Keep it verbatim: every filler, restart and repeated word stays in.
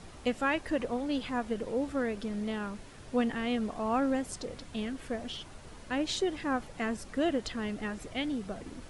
If I could only have it over again now, when I am all rested and fresh, I should have as good a time as anybody.